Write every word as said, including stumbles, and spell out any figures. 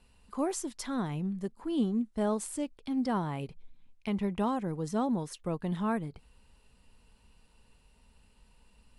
course of time, the queen fell sick and died, and her daughter was almost broken-hearted.